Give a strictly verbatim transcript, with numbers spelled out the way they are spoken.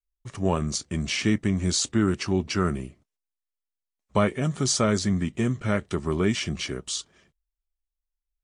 ones in shaping his spiritual journey. By emphasizing the impact of relationships,